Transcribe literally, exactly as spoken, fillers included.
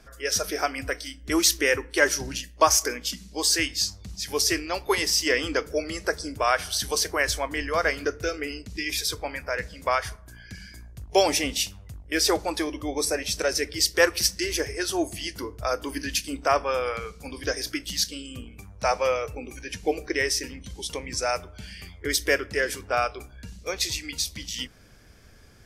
E essa ferramenta aqui eu espero que ajude bastante vocês. Se você não conhecia ainda, comenta aqui embaixo. Se você conhece uma melhor ainda, também deixa seu comentário aqui embaixo. Bom, gente, esse é o conteúdo que eu gostaria de trazer aqui. Espero que esteja resolvido a dúvida de quem estava com dúvida a respeito disso, quem estava com dúvida de como criar esse link customizado. Eu espero ter ajudado. Antes de me despedir,